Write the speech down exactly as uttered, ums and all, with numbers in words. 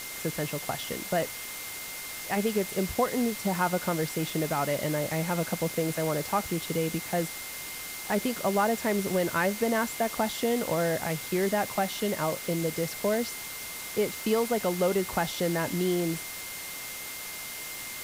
It's an essential question. But I think it's important to have a conversation about it. And I, I have a couple things I want to talk through today, because I think a lot of times when I've been asked that question, or I hear that question out in the discourse, it feels like a loaded question that means